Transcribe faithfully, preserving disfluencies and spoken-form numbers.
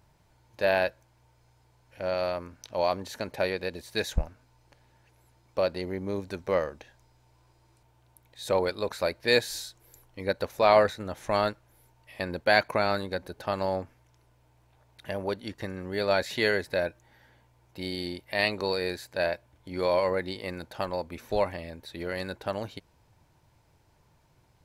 that um, oh I'm just gonna tell you that it's this one, but they removed the bird, so it looks like this. You got the flowers in the front, and the background you got the tunnel. And what you can realize here is that the angle is that you are already in the tunnel beforehand, so you're in the tunnel here.